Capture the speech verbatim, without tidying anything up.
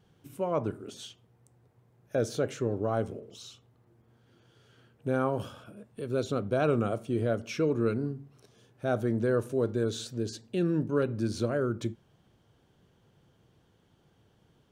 fathers as sexual rivals. Now, if that's not bad enough, you have children having therefore this, this inbred desire to